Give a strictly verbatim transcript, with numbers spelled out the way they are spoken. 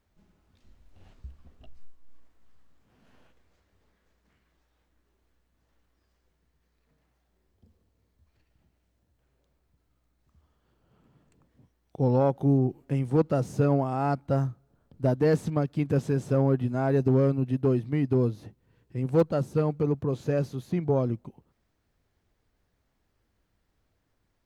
Coloco em votação a ata da décima quinta sessão ordinária do ano de dois mil e doze. Em votação pelo processo simbólico.